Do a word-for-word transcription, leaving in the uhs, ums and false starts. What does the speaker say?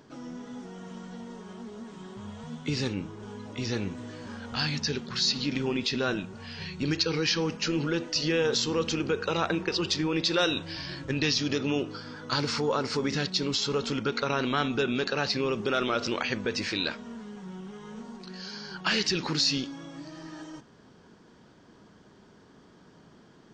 إذن إذن آية الكرسي لهون يشلال يمጨረሻዎቹን ሁለት የሱረቱል በቀራ አንቀጾች ሊሆን ይችላል እንደዚሁ ደግሞ አልፎ አልፎ ቤታችን ውስጥ ሱረቱል በቀራን ማንበብ መቅራት ይኖርብናል ማለት ነው አህበቲ ፊላህ آية الكرسي